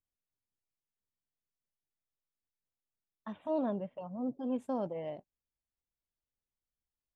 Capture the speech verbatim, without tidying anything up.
あ、そうなんですよ。本当にそうで。